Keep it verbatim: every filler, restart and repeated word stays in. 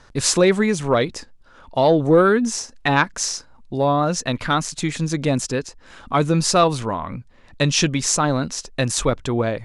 If slavery is right, all words, acts, laws, and constitutions against it are themselves wrong and should be silenced and swept away.